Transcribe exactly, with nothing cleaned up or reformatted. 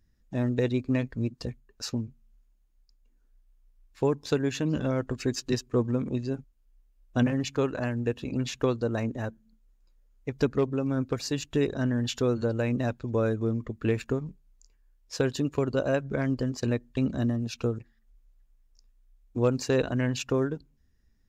and reconnect with that soon. Fourth solution uh, to fix this problem is uh, uninstall and reinstall the Line app. If the problem uh, persists, uninstall the Line app by going to Play Store, searching for the app and then selecting uninstall. Once uh, uninstalled,